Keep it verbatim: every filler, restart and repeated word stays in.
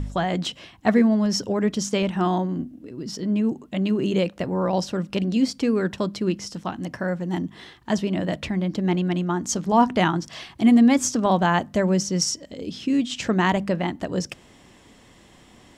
pledge. Everyone was ordered to stay at home. It was a new a new edict that we're all sort of getting used to. We were told two weeks to flatten the curve. And then, as we know, that turned into many, many months of lockdowns. And in the midst of all that, there was this huge traumatic event that was